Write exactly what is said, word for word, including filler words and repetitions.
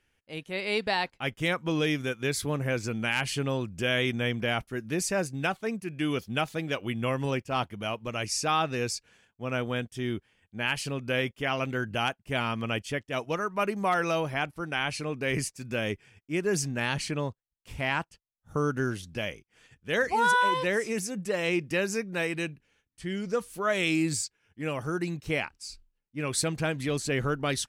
A K A Beck. I can't believe that this one has a national day named after it. This has nothing to do with nothing that we normally talk about, but I saw this when I went to national day calendar dot com and I checked out what our buddy Marlo had for national days today. It is National Cat Herders Day. There what? is a, there is a day designated to the phrase, you know, herding cats. You know, sometimes you'll say, herd my